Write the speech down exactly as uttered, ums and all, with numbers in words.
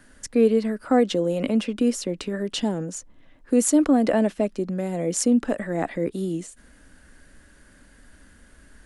greeted her cordially and introduced her to her chums, whose simple and unaffected manner soon put her at her ease.